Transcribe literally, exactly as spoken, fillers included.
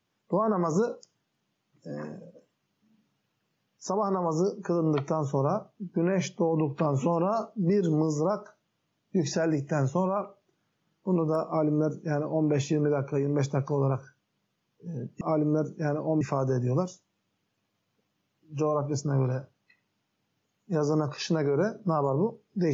Dua namazı e, sabah namazı kılındıktan sonra, güneş doğduktan sonra, bir mızrak yükseldikten sonra, bunu da alimler yani on beş yirmi dakika, yirmi beş dakika olarak e, alimler yani on ifade ediyorlar. Coğrafyasına göre, yazına, kışına göre ne yapar bu? Değişir.